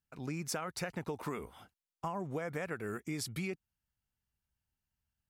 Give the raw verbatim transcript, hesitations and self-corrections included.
leads our technical crew. Our web editor is Beat.